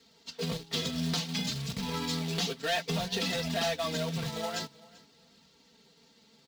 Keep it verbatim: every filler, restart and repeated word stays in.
With Grant punching his tag on the opening morning.